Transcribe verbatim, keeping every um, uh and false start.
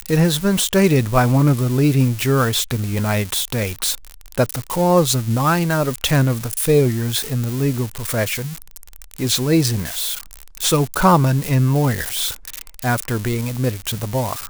It has been stated by one of the leading jurists in the United States that the cause of nine out of ten of the failures in the legal profession is laziness, so common in lawyers after being admitted to the bar.